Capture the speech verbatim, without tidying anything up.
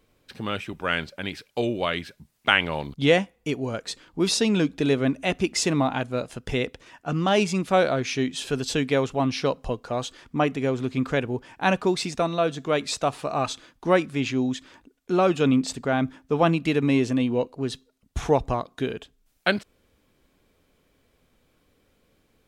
commercial brands, and it's always bang on. Yeah, it works. We've seen Luke deliver an epic cinema advert for Pip, amazing photo shoots for the Two Girls One Shot podcast, made the girls look incredible, and of course he's done loads of great stuff for us, great visuals, loads on Instagram. The one he did of me as an Ewok was proper good. And